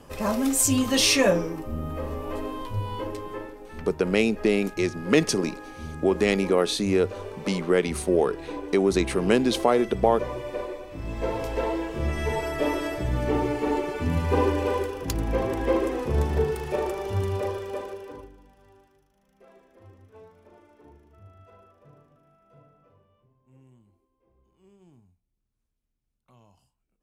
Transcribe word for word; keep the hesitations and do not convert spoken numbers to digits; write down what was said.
Come and see the show. But the main thing is mentally, will Danny Garcia be ready for it? It was a tremendous fight at the bar.